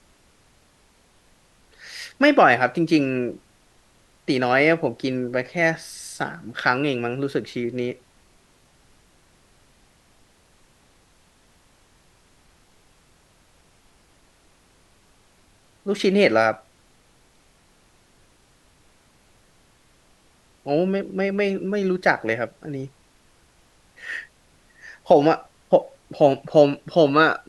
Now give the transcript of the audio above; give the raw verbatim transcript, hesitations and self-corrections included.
ไม่บ่อยครับจริงๆตีน้อยผมกินไปแค่สามครั้งเองมั้งรู้สึกชีวิตนี้ลูกชิ้นเห็ดเหรอครับโอ้ไม่ไม่ไม่ไม่รู้จักเลยครับอันนี้ผมอะผมผมผมผมอะ